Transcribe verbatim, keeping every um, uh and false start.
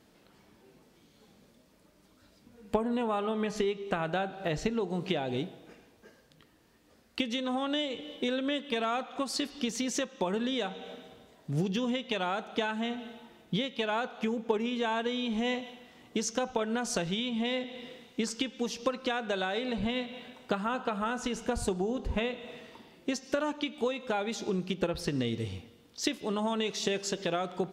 पढ़ने वालों में से एक तादाद ऐसे लोगों की आ गई कि जिन्होंने इल्म क़िराअत को सिर्फ किसी से पढ़ लिया, वजूह क़िराअत क्या है, ये क़िराअत क्यों पढ़ी जा रही है, इसका पढ़ना सही है, इसकी पुष्ट पर क्या दलाइल हैं, कहाँ कहाँ से इसका सबूत है, इस तरह की कोई काविश उनकी तरफ से नहीं रही। सिर्फ उन्होंने एक शेख से क़िराअत को